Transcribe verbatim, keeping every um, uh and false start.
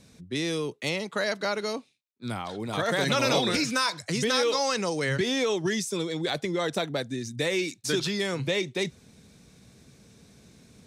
Bill and Kraft got to go? No, we're not. Kraft, no, no, no. Owner. He's not. He's Bill, not going nowhere. Bill recently, and we, I think we already talked about this. They the took, G M. They they